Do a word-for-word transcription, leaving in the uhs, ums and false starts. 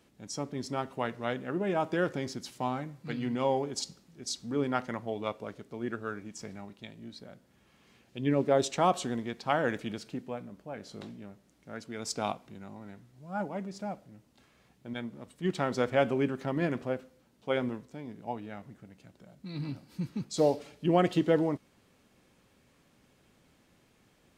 and something's not quite right. Everybody out there thinks it's fine, but mm-hmm. you know it's, it's really not going to hold up. Like if the leader heard it, he'd say, no, we can't use that. And you know, guys' chops are going to get tired if you just keep letting them play. So, you know, guys, we got to stop, you know. And why? Why'd we stop? You know? And then a few times I've had the leader come in and play, play on the thing. Oh, yeah, we couldn't have kept that. Mm-hmm. You know? So you want to keep everyone